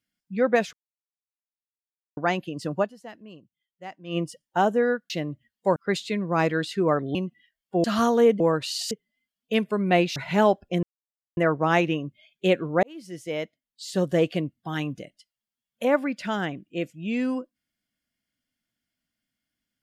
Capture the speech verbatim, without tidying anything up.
your best rankings. And what does that mean? That means other for Christian writers who are looking for solid or information, help in their writing. It raises it so they can find it. Every time, if you